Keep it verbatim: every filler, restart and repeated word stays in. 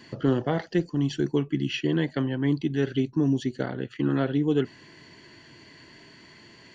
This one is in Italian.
La prima parte con i suoi colpi di scena e cambiamenti del ritmo musicale, fino all'arrivo del